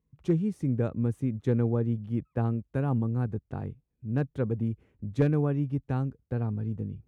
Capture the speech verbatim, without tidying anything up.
ꯆꯍꯤꯁꯤꯡꯗ ꯃꯁꯤ ꯖꯅꯨꯋꯥꯔꯤꯒꯤ ꯇꯥꯡ ꯇꯔꯥꯃꯉꯥꯗ ꯇꯥꯏ ꯅꯠꯇ꯭ꯔꯕꯗꯤ ꯖꯅꯨꯋꯥꯔꯤꯒꯤ ꯇꯥꯡ ꯇꯔꯥꯃꯔꯤꯗꯅꯤ꯫